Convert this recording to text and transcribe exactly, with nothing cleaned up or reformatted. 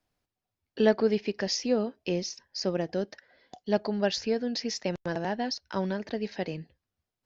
La codificació és, sobretot, la conversió d'un sistema de dades a un altre diferent.